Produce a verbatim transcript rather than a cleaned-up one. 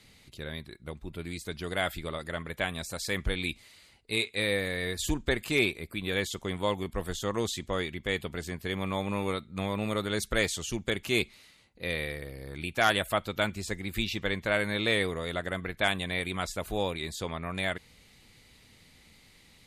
chiaramente da un punto di vista geografico la Gran Bretagna sta sempre lì. E eh, sul perché, e quindi adesso coinvolgo il professor Rossi, poi ripeto presenteremo un nuovo numero, nuovo numero dell'Espresso, sul perché eh, l'Italia ha fatto tanti sacrifici per entrare nell'euro e la Gran Bretagna ne è rimasta fuori, insomma non ne ha